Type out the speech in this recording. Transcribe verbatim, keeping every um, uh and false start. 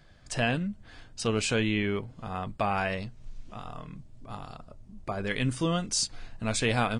ten. So it'll show you uh, by um, uh, by their influence, and I'll show you how